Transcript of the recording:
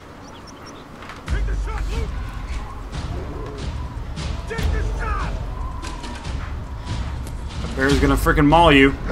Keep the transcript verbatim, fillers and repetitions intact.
Take the shot, Luke! Take the shot! The bear's gonna frickin' maul you.